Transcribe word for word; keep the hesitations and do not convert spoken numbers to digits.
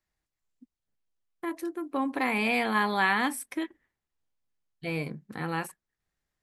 Tá tudo bom pra ela. Alasca, é, Alasca.